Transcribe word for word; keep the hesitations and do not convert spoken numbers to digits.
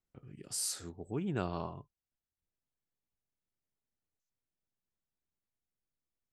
いや、すごいな。